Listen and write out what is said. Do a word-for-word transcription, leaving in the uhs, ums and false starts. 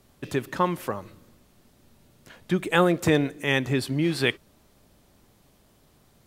come from? Duke Ellington and his music